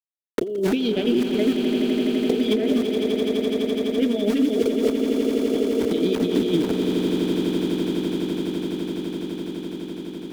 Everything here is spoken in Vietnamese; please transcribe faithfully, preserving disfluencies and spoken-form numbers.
Ồ, cái gì vậy? Cái gì vậy? Cái gì vậy? Đi mù, đi mù. Gì, gì, gì?